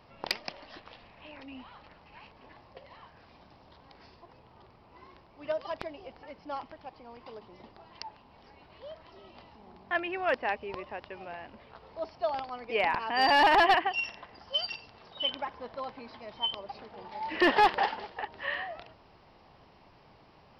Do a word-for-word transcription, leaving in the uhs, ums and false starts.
Hey, Ernie. We don't touch Ernie. It's, it's not for touching, only for licking. I mean, he won't attack you if you touch him, but... Well, still, I don't want to get yeah. him Take her back to the Philippines, she's going to attack all the chickens.